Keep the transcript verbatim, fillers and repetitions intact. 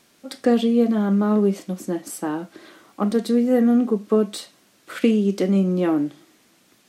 Gyrru yn aml wythnos nesaf, ond ydw i ddim yn gwybod pryd yn union.